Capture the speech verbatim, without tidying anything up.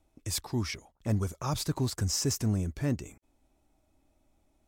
is crucial, and with obstacles consistently impending,